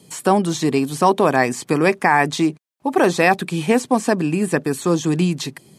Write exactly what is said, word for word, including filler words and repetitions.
Gestão dos Direitos Autorais pelo ECAD, o projeto que responsabiliza a pessoa jurídica